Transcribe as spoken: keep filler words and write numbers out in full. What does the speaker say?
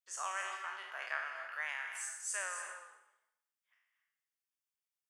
is already funded by government grants, so